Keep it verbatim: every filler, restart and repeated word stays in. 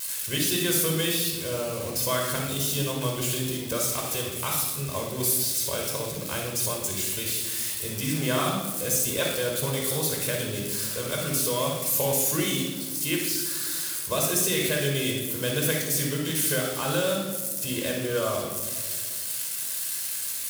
Wichtig ist für mich, äh, und zwar kann ich hier nochmal bestätigen, dass ab dem achten August zweitausendeinundzwanzig, sprich in diesem Jahr, es die App der Tony Kroos Academy im Apple Store for free gibt. Was ist die Academy? Im Endeffekt ist sie wirklich für alle, die entweder